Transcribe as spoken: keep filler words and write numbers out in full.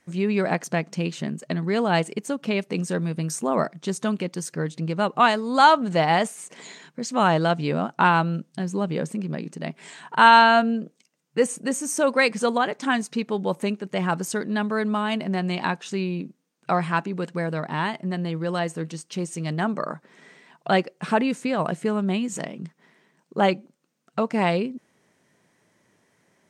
Review your expectations and realize it's okay if things are moving slower. Just don't get discouraged and give up. Oh, I love this. First of all, I love you. Um, I was love you. I was thinking about you today. Um, this this is so great because a lot of times people will think that they have a certain number in mind and then they actually are happy with where they're at and then they realize they're just chasing a number. Like, how do you feel? I feel amazing. Like, okay.